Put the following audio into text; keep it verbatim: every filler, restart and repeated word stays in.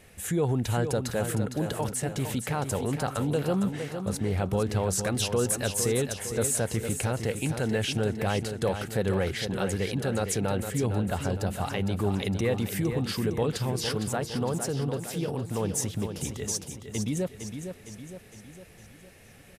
für Hundhaltertreffen und auch Zertifikate. Unter anderem, was mir Herr Bolthaus ganz stolz erzählt, das Zertifikat der International Guide Dog Federation, also der internationalen Führhundehaltervereinigung, in der die Führhundschule Bolthaus schon seit neunzehnhundertvierundneunzig Mitglied ist. In dieser